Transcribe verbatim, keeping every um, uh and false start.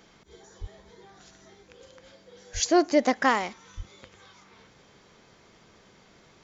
Что ты такая?